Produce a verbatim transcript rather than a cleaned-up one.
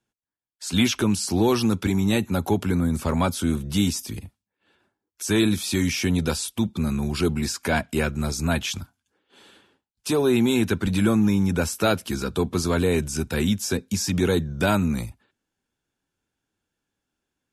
Слишком сложно применять накопленную информацию в действии. Цель все еще недоступна, но уже близка и однозначна. Тело имеет определенные недостатки, зато позволяет затаиться и собирать данные,